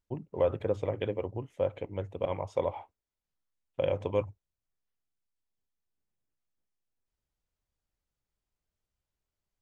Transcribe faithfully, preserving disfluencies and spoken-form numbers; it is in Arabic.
وبعد كده صلاح جه ليفربول فكملت بقى مع صلاح، فيعتبر.